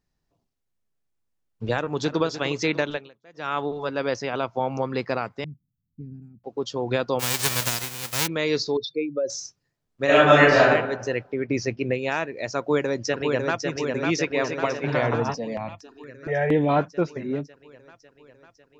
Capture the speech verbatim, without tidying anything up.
यार मुझे तो बस वहीं से ही डर लगने लगता है जहाँ वो मतलब ऐसे वाला फॉर्म वॉर्म लेकर आते हैं कि अगर आपको कुछ हो गया तो हमारी जिम्मेदारी नहीं है भाई। मैं ये सोच के ही बस मेरा मन जा रहा है एडवेंचर एक्टिविटी से कि नहीं यार ऐसा कोई एडवेंचर नहीं करना अपनी जिंदगी से, क्या एडवेंचर यार। यार ये बात तो सही है।